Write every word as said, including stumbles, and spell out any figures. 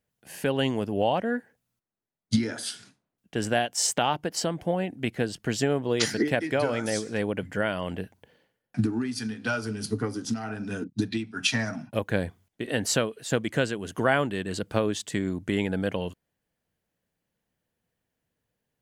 filling with water? Yes. Does that stop at some point? Because presumably if it kept it, it going, does. they they would have drowned. The reason it doesn't is because it's not in the, the deeper channel. Okay. And so so because it was grounded as opposed to being in the middle of